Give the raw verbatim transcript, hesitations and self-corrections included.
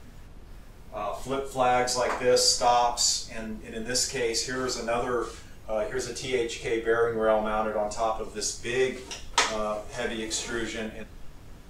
uh, flip flags like this, stops, and, and in this case, here's another, uh, here's a T H K bearing rail mounted on top of this big uh, heavy extrusion. And